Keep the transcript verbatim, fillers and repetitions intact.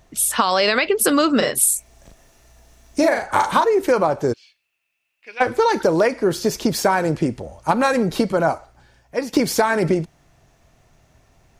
Holly. They're making some movements. Yeah. How do you feel about this? Because I feel like the Lakers just keep signing people. I'm not even keeping up. They just keep signing people.